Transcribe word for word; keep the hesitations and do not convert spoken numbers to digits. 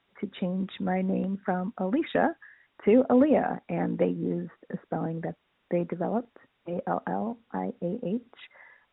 to change my name from Alicia to Aaliyah, and they used a spelling that they developed, A L L I A H,